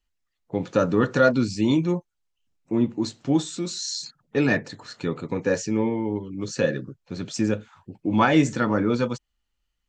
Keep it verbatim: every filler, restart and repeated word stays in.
Computador traduzindo o im- os pulsos elétricos, que é o que acontece no, no cérebro. Então você precisa. O o mais trabalhoso é você